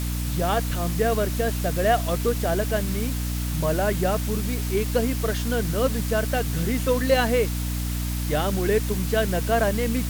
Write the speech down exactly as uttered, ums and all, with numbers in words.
या थांब्यावरच्या सगळ्या ऑटो चालकांनी मला यापूर्वी एकही प्रश्न न विचारता घरी सोडले आहे. त्यामुळे तुमच्या नकाराने मी